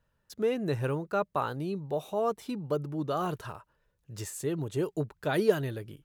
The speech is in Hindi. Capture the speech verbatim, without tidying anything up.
इसमें नहरों का पानी बहुत ही बदबूदार था जिससे मुझे उबकाई आने लगी।